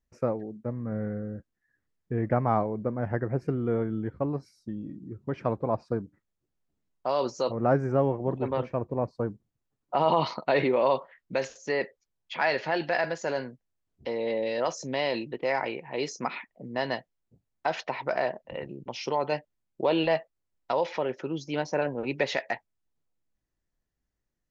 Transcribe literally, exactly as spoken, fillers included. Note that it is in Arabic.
او قدام آه، جامعه او قدام اي حاجه، بحيث اللي اللي يخلص ي- يخش على طول على السايبر، اه او بالظبط. اللي عايز يزوغ برضه ممكن يخش برضه. على طول على السايبر. اه ايوه اه. بس مش عارف هل بقى مثلا آه، راس مال بتاعي هيسمح ان انا افتح بقى المشروع ده، ولا اوفر الفلوس دي مثلا واجيب بيها شقه.